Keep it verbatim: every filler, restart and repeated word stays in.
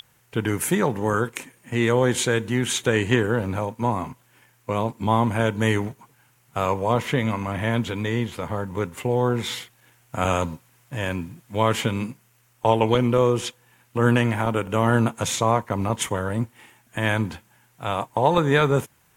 to do field work, he always said, you stay here and help Mom. Well, Mom had me uh, washing on my hands and knees the hardwood floors uh, and washing all the windows, learning how to darn a sock, I'm not swearing, and uh, all of the other